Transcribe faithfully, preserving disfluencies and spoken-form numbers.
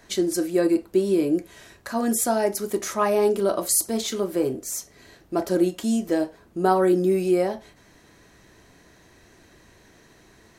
of yogic being coincides with a triangular of special events: Matariki, the Maori New Year,